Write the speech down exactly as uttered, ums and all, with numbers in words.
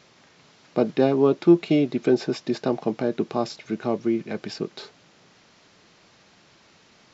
but there were two key differences this time compared to past recovery episodes